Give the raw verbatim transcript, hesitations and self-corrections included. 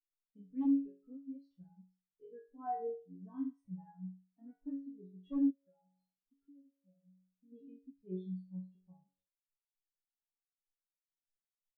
In brief but copious terms, it required a Reliance command and requested his return to France to clear the firm from the imputations pressed upon it.